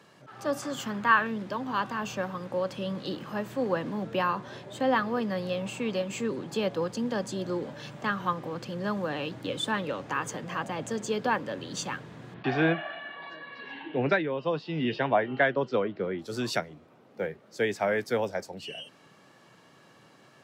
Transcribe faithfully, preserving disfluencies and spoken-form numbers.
这次全大运，东华大学黄国廷以恢复为目标。虽然未能延续连续五届夺金的纪录，但黄国廷认为也算有达成他在这阶段的理想。其实我们在游的时候，心里的想法应该都只有一个而已，就是想赢，对，所以才会最后才冲起来。